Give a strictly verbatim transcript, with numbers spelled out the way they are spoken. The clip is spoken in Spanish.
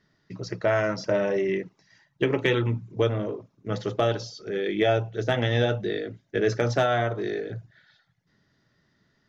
chico se cansa y yo creo que, el, bueno, nuestros padres eh, ya están en edad de, de descansar, de,